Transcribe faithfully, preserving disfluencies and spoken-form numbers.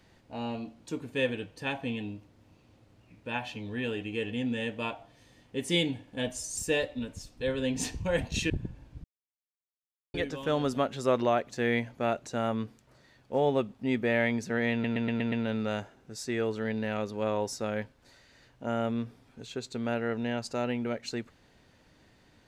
Um, took a fair bit of tapping and bashing really to get it in there, but it's in and it's set and it's everything's where it should. I didn't get to film as much as I'd like to, but um, all the new bearings are in and the, the seals are in now as well, so um, it's just a matter of now starting to actually